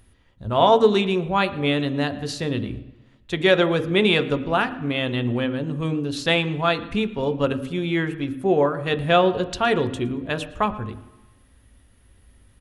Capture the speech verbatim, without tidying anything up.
And all the leading white men in that vicinity, together with many of the black men and women whom the same white people but a few years before had held a title to as property.